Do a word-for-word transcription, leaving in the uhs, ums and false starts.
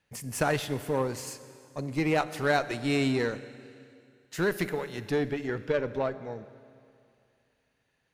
Sensational for us. I can get out throughout the year. You're terrific at what you do, but you're a better bloke more